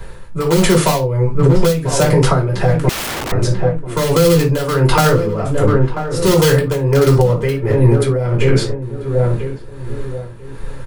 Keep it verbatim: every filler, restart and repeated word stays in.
The winter following, the plague a second time attacked for although it had never entirely left them, still there had been a notable abatement in its ravages.